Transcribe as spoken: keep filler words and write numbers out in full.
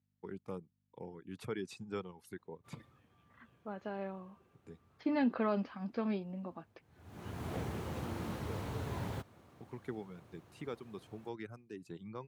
뭐 일단 어 일처리에 진전은 없을 것 같아요. 맞아요. 네. 티는 그런 장점이 있는 것 같아요. 어 그렇게 보면 네 T가 좀 더 좋은 거긴 한데 이제 인간